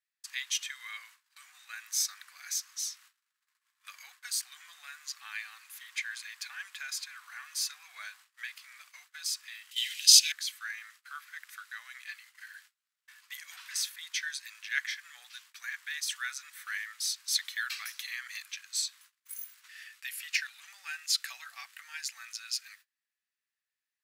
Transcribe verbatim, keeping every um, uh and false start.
H two O LumaLens Sunglasses. The Opus LumaLens Ion features a time-tested round silhouette, making the Opus a unisex frame perfect for going anywhere. The Opus features injection-molded plant-based resin frames secured by cam hinges. They feature LumaLens color-optimized lenses and